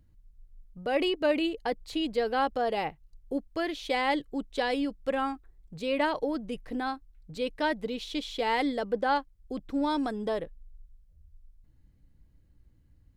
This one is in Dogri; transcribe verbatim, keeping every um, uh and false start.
बड़ी बड़ी अच्छी जगह पर ऐ उप्पर शैल उच्चाई उप्परां जेह्ड़ा ओह् दिक्खना जेह्का दृश्य शैल लभदा उत्थुआं मंदर